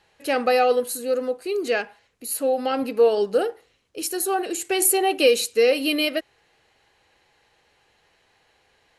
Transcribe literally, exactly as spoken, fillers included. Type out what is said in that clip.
Bayağı olumsuz yorum okuyunca bir soğumam gibi oldu. İşte sonra üç beş sene geçti. Yeni eve